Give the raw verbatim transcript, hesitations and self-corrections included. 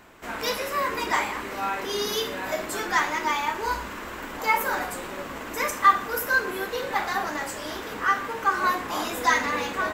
तो जैसे हमने गाया कि जो गाना गाया वो कैसा होना चाहिए, जस्ट आपको उसका म्यूटिंग पता होना चाहिए कि आपको कहाँ तेज गाना है,